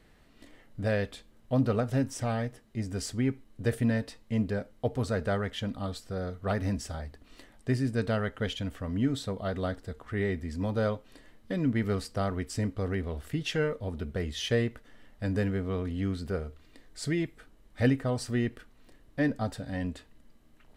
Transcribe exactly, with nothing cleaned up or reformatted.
that on the left hand side is the sweep definite in the opposite direction as the right hand side. This is the direct question from you, so I'd like to create this model, and we will start with simple reveal feature of the base shape, and then we will use the sweep, helical sweep, and at the end